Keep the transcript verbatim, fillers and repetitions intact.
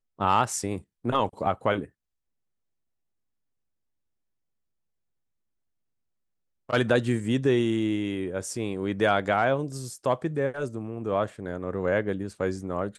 Ah, sim. Não, a quali- qualidade de vida e, assim, o I D H é um dos top dez do mundo, eu acho, né? A Noruega ali, os países nórdicos.